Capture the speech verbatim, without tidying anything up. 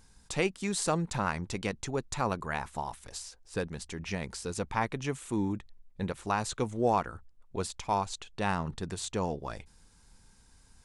"Take you some time to get to a telegraph office," said Mister Jenks as a package of food and a flask of water was tossed down to the stowaway.